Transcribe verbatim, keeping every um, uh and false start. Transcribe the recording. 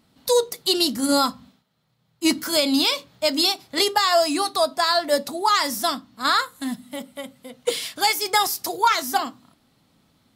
tout immigrant ukrainien, eh bien, li ba yo total de trois ans, hein? Résidence trois ans.